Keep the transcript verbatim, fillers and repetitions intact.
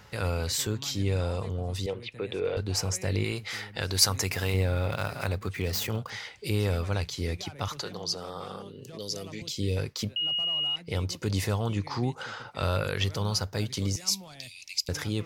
heu, ceux qui, heu, ont envie un petit peu de de s'installer, heu, de s'intégrer, heu, à à la population et heu, voilà qui, heu, qui partent dans un dans un but qui, heu, qui est un petit peu différent du coup, heu, j'ai tendance à pas utiliser ce mot d'e d'expatrié